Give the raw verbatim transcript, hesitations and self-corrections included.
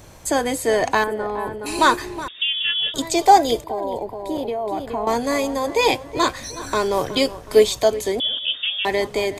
そうです。あの、まあ、一度にこう、大きい量は買わないので、まあ、あの、リュック一つに、ある程度